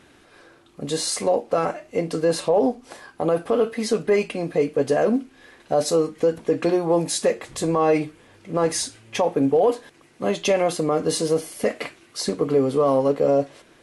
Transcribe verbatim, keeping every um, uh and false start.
and just slot that into this hole, and I've put a piece of baking paper down uh, so that the glue won't stick to my nice chopping board. Nice generous amount. This is a thick super glue as well, like a